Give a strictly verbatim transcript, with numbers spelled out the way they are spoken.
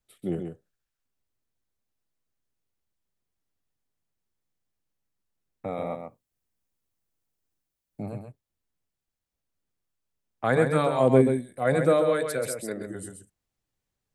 Tutmuyor. Ha. Hı hı. Aynı davada, aynı dava içerisinde mi gözüküyor?